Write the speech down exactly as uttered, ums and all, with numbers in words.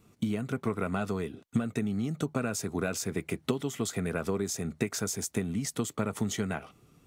y han reprogramado el mantenimiento para asegurarse de que todos los generadores en Texas estén listos para funcionar.